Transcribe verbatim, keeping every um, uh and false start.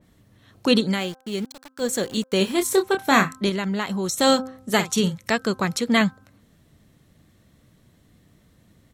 Quy định này khiến cho các cơ sở y tế hết sức vất vả để làm lại hồ sơ, giải trình các cơ quan chức năng.